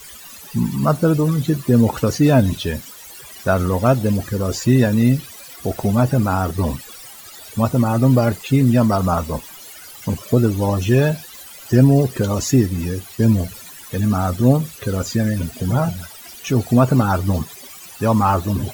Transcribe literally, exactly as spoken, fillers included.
مطلب دومی که دموکراسی یعنی چه؟ در لغت دموکراسی یعنی حکومت مردم. حکومت مردم بر کی؟ میگن بر مردم. چون خود واژه دموکراسی دیگه، دمو یعنی مردم، کراسی یعنی حکومت، چه حکومت مردم یا مردم